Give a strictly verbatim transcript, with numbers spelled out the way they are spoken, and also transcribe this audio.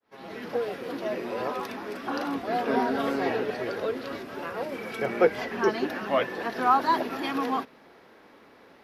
Honey, after all that, the camera won't...